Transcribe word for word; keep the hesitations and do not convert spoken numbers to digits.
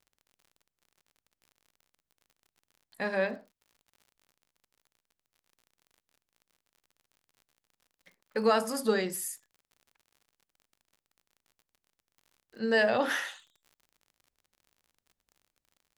Aham. Eu gosto dos dois. Não.